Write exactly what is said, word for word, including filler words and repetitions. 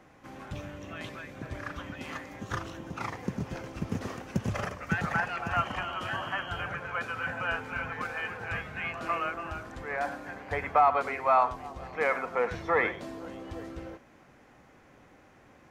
Katie Barber, meanwhile, clear over the first three.